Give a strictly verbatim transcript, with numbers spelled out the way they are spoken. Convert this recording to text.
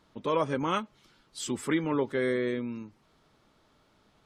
Todas las demás sufrimos lo que